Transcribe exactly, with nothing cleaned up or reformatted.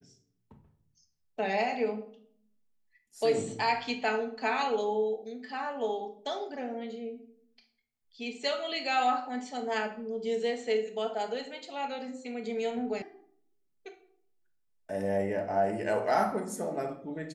Sério? Pois Sim. aqui tá um calor, um calor tão grande que se eu não ligar o ar-condicionado no dezesseis e botar dois ventiladores em cima de mim, eu não aguento. É, aí, aí é o ar-condicionado por